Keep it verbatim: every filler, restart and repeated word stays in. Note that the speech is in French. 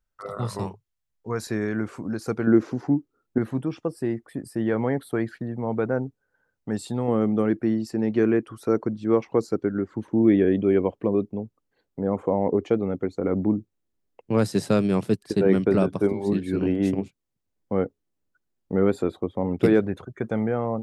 Trop Heu, ça. ouais, c'est le fou le ça s'appelle le foufou. Le foutou, je pense, c'est exclu c'est il y a moyen que ce soit exclusivement banane, mais sinon, hem, dans les pays sénégalais, tout ça, Côte d'Ivoire, je crois, ça s'appelle le foufou et il y a il doit y avoir plein d'autres noms. Mais enfin, au Tchad, on appelle ça la boule. Ouais, c'est ça, mais en fait, C'est c'est le avec même base plat de partout, semoule, c'est du selon qui riz. change. Ouais, mais ouais, ça se ressemble. Toi, il y Et a des trucs que tu aimes bien?